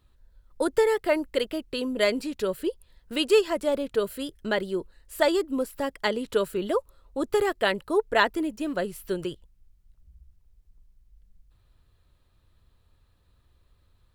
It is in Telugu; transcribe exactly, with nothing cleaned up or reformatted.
Uttarakhand cricket team Ranji trophy, Vijay Hazare trophy మరియు సయ్యద్ ముస్తాక్ అలీ ట్రోఫీల్లో ఉత్తరాఖండ్కు ప్రాతినిధ్యం వహిస్తుంది.